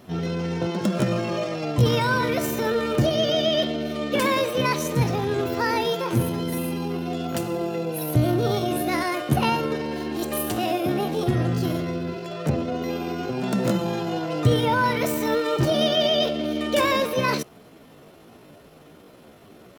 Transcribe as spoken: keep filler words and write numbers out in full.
Diyorsun ki gözyaşların faydasız. Seni zaten hiç sevmedim ki. Diyorsun ki gözyaş